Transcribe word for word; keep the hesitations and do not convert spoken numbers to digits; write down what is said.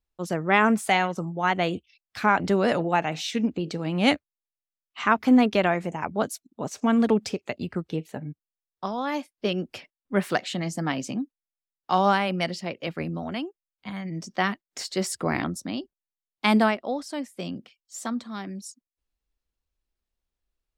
around sales and why they can't do it or why they shouldn't be doing it, how can they get over that? What's what's one little tip that you could give them? I think reflection is amazing. I meditate every morning and that just grounds me. And I also think sometimes